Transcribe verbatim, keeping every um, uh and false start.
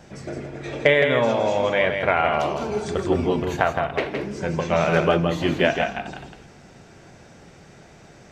Eno Netral berkumpul bersama dan bakal ada bagus juga.